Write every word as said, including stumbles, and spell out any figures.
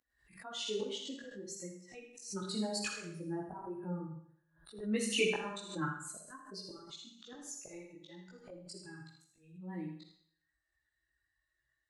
because she wished to goodness they'd take the snotty-nosed twins and their babby home. To the mischief out of that, so that was why she just gave a gentle hint about its being late.